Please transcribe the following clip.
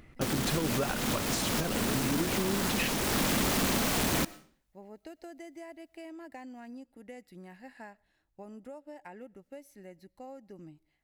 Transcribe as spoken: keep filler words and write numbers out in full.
I've been told that by the spelling in the original edition. Wovototo de diadeke magano anyi kude tunya heha wondrobe alo dope sile duko dome